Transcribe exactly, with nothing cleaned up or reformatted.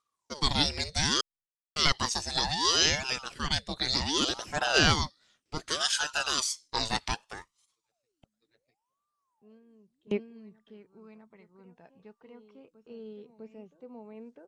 realmente la pasas en la vida, la mejor época en la vida, la mejor edad, porque no suéltanos al respecto. Mm, qué, mm, qué buena pregunta. Yo creo que, eh, pues a este momento,